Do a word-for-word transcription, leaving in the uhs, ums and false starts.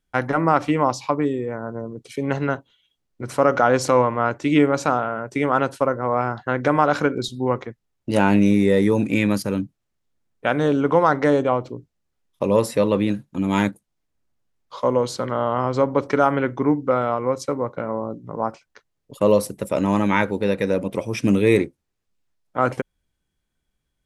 هتجمع فيه مع أصحابي، يعني متفقين إن إحنا نتفرج عليه سوا. ما تيجي مثلا تيجي معانا نتفرج، هو إحنا هنتجمع على آخر الأسبوع كده. يعني يوم ايه مثلا؟ يعني الجمعة الجاية دي على طول. خلاص يلا بينا، انا معاك. خلاص أنا هظبط كده، أعمل الجروب على الواتساب وأبعتلك. خلاص اتفقنا، وانا معاك وكده كده ما تروحوش من غيري. هتلاقي